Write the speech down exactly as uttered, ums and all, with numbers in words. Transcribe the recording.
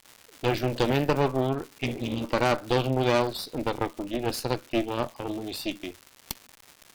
L'Ajuntament de Begur implementarà dos models de recollida selectiva al municipi.